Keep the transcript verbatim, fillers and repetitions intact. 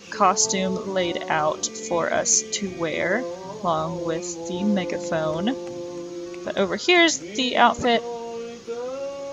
costume laid out for us to wear, along with the megaphone. But over here's the outfit